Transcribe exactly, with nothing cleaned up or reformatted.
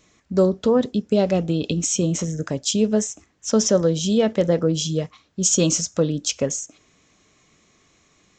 doutor e P H D em Ciências Educativas, Sociologia, Pedagogia e Ciências Políticas.